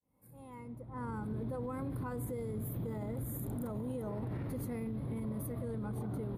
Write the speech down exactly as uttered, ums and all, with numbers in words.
And um, the worm causes this, the wheel, to turn in a circular motion to